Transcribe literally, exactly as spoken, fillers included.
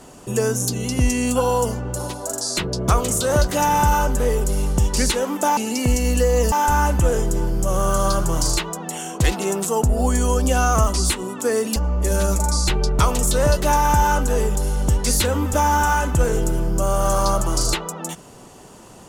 Lesigo angisekhambeni ngisempile antweni mama ending sobuya unyaka usupheli yeah angisekhambeni ngisempantweni mama